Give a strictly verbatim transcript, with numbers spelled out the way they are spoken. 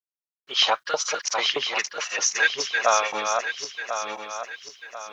Ich habe das tatsächlich jetzt getestet.